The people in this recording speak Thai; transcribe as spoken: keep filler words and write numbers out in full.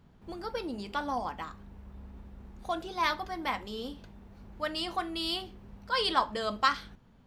มึงก็เป็นอย่างนี้ตลอดอะคนที่แล้วก็เป็นแบบนี้วันนี้คนนี้ก็อีหลอบเดิมปะ